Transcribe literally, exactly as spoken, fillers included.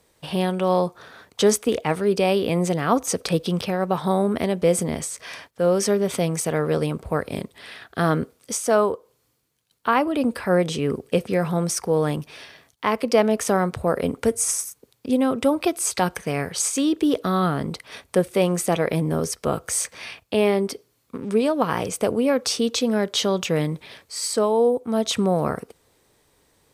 handle just the everyday ins and outs of taking care of a home and a business. Those are the things that are really important. Um, so I would encourage you, if you're homeschooling, academics are important, but you know, don't get stuck there. See beyond the things that are in those books and realize that we are teaching our children so much more.